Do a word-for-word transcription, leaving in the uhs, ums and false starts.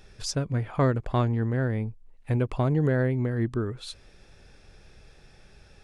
have set my heart upon your marrying, and upon your marrying Mary Bruce.